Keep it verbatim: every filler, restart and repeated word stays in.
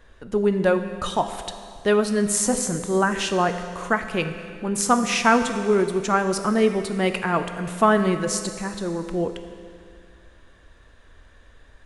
The window coughed. There was an incessant lash-like cracking, when some shouted words which I was unable to make out, and finally the staccato report.